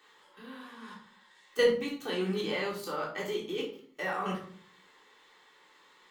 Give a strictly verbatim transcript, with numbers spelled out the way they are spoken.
Den bitre ironi er jo så, at det ikke er